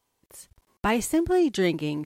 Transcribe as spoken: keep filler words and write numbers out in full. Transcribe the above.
By simply drinking